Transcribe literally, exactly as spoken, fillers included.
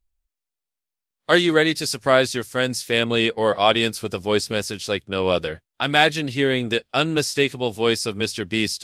Are you ready to surprise your friends, family, or audience with a voice message like no other? Imagine hearing the unmistakable voice of Mister Beast